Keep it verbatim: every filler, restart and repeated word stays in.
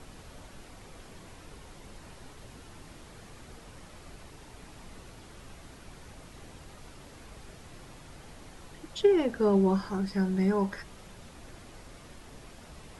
这个我好像没有看。